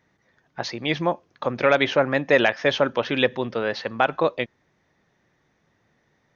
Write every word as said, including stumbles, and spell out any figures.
Asimismo, controla visualmente el acceso al posible punto de desembarco en